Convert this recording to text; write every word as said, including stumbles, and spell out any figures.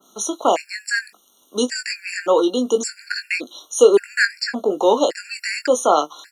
sức khỏe nhân dân, Bí thư Thành ủy Hà Nội Đinh Tiến Dũng khẳng định sự củng cố hệ thống y tế cơ sở